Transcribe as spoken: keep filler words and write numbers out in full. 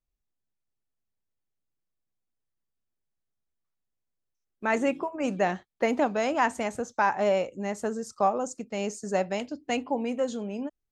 Mas e comida? Tem também, assim, essas, pa- é, nessas escolas que tem esses eventos, tem comida junina?